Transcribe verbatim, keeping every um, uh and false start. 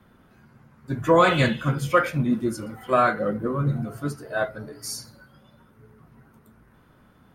The drawing and construction details of the flag are given in the first appendix.